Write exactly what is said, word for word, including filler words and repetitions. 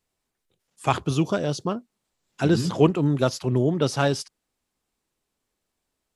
Fachbesucher erstmal. Alles mhm. rund um Gastronomen. Das heißt,